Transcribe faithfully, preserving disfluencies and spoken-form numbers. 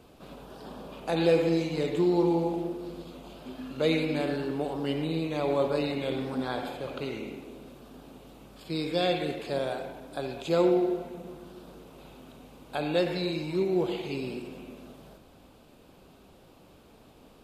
الذي يدور بين المؤمنين وبين المنافقين. في ذلك الجو الذي يوحي